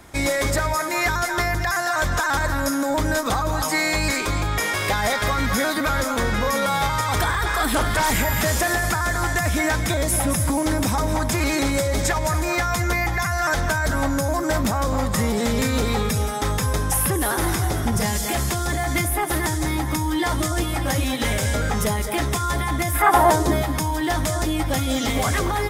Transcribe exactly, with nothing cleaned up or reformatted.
ये जवनिया में डाला तारू नून भौजी काहे कंफ्यूज बारू बोला का कह काहे तेजल बारू दहिया के सुकून भौजी ये जवनिया में डाला तारू नून भौजी सुना जाके परदेसवा में गुल होई गइले जाके परदेसवा में गुल होई गइले